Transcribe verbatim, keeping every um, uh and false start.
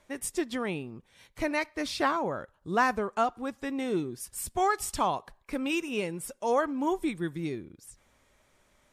It's to dream. Connect the shower, lather up with the news, sports talk, comedians, or movie reviews.